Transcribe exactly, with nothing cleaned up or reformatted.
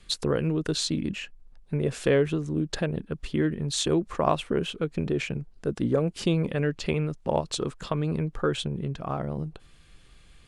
was threatened with a siege, and the affairs of the lieutenant appeared in so prosperous a condition that the young king entertained the thoughts of coming in person into Ireland.